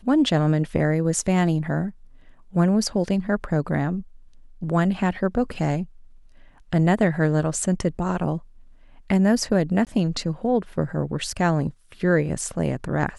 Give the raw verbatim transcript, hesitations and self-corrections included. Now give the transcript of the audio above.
One gentleman fairy was fanning her, one was holding her program, one had her bouquet, another her little scented bottle, and those who had nothing to hold for her were scowling furiously at the rest.